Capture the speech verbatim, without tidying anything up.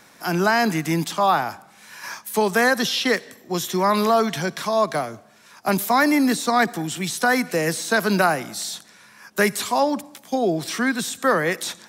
and landed in Tyre. For there the ship was to unload her cargo. And finding disciples, we stayed there seven days. They told Paul through the Spirit